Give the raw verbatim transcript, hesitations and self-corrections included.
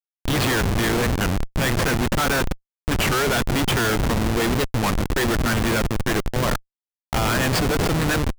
easier to do. And like I said, we try to mature that feature from the way we get from one to three. We're trying to do that from three to four. Uh, and so that's something that